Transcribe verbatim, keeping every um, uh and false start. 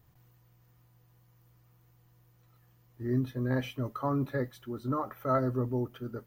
The international context was not favorable to the